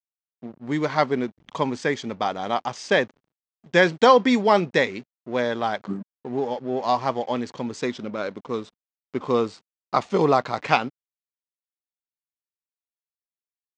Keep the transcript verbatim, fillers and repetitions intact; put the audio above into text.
we were having a conversation about that, and I, I said, "There's there'll be one day where like we'll, we'll I'll have an honest conversation about it because because I feel like I can."